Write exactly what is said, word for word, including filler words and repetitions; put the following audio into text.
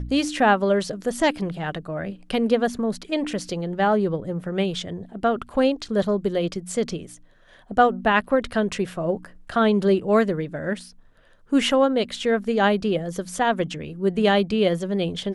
These travelers of the second category can give us most interesting and valuable information about quaint little belated cities, about backward country folk, kindly or the reverse, who show a mixture of the ideas of savagery with the ideas of an ancient